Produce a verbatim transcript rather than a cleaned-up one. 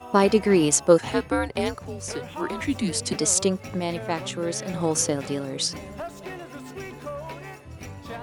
By degrees, both Hepburn and Coulson were introduced to distinct manufacturers and wholesale dealers.